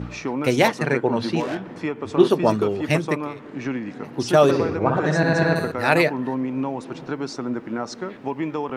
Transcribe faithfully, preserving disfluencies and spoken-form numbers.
que ya es reconocida, incluso cuando gente que he escuchado dice, vas a tener área.